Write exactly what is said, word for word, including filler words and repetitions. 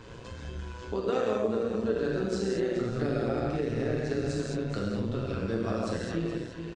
खुदा बाबूला हमरे जतन से एक घंटा लगा के है जल से अपने कंधों तक लंबे बाल सेट किए।